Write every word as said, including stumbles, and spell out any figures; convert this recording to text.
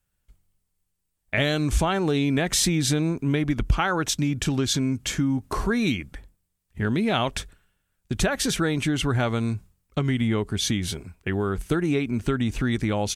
And finally, next season, maybe the Pirates need to listen to Creed. Hear me out. The Texas Rangers were having a mediocre season. They were thirty-eight and thirty-three at the All-Star